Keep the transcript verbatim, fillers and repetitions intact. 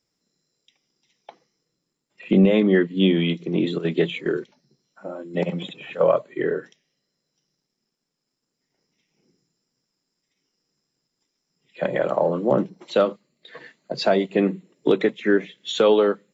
If you name your view, you can easily get your uh, names to show up here. You kind of got it all in one. So that's how you can look at your solar